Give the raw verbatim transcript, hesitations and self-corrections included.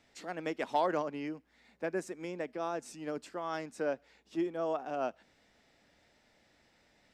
trying to make it hard on you. That doesn't mean that God's, you know, trying to, you know, uh,